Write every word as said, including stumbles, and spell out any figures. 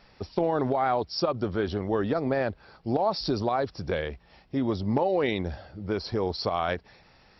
The Thornwild subdivision, where a young man lost his life today. He was mowing this hillside